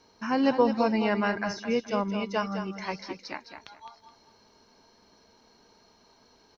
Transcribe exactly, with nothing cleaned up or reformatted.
حل بحران یمن از سوی جامعه جهانی تاکید کرد.